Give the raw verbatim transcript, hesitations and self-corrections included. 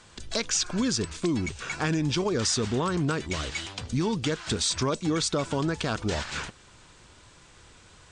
exquisite food, and enjoy a sublime nightlife. You'll get to strut your stuff on the catwalk